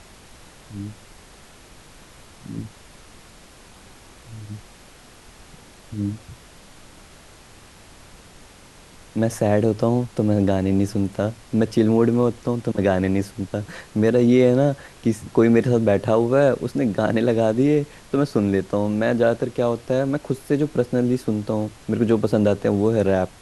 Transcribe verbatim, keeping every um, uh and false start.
हुँ, हुँ, हुँ, हुँ। मैं सैड होता हूँ तो मैं गाने नहीं सुनता। मैं चिल मूड में होता हूँ तो मैं गाने नहीं सुनता। मेरा ये है ना कि कोई मेरे साथ बैठा हुआ है, उसने गाने लगा दिए तो मैं सुन लेता हूँ। मैं ज़्यादातर क्या होता है, मैं खुद से जो पर्सनली सुनता हूँ, मेरे को जो पसंद आते हैं वो है रैप।